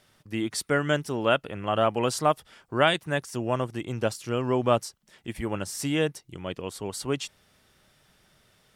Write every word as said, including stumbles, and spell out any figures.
the experimental lab in Mladá Boleslav, right next to one of the industrial robots. If you want to see it, you might also switch